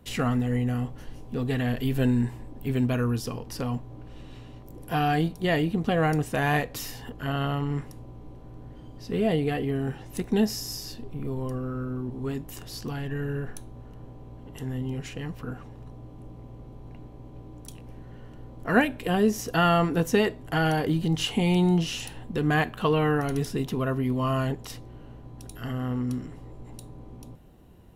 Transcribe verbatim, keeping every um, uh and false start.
on there, you know, you'll get a even even better result. So uh, yeah, you can play around with that. Um, so yeah, you got your thickness, your width slider, and then your chamfer. Alright guys, um, that's it. Uh, you can change the matte color obviously to whatever you want. Um,